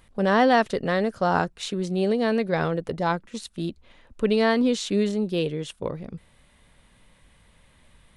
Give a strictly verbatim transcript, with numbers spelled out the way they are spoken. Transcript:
When I left at nine o'clock, she was kneeling on the ground at the doctor's feet, putting on his shoes and gaiters for him.